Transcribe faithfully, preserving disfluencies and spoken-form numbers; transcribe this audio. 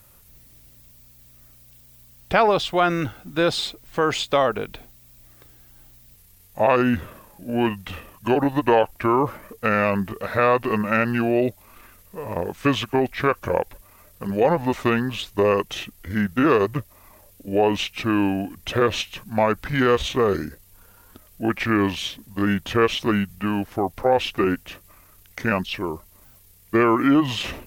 Tell us when this first started. I would go to the doctor and had an annual uh, physical checkup. And one of the things that he did was to test my P S A, which is the test they do for prostate cancer. There is